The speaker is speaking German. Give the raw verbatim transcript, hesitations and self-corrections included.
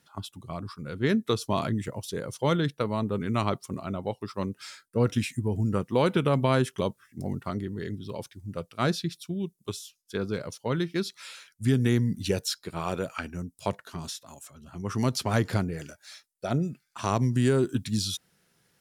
hast du gerade schon erwähnt. Das war eigentlich auch sehr erfreulich. Da waren dann innerhalb von einer Woche schon deutlich über hundert Leute dabei. Ich glaube, momentan gehen wir irgendwie so auf die hundertdreißig zu, was sehr, sehr erfreulich ist. Wir nehmen jetzt gerade einen Podcast auf. Also haben wir schon mal zwei Kanäle. Dann haben wir dieses